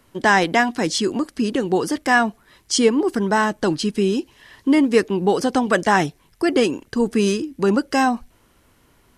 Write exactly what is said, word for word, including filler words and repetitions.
vận tải đang phải chịu mức phí đường bộ rất cao, chiếm một phần ba tổng chi phí, nên việc Bộ Giao thông Vận tải quyết định thu phí với mức cao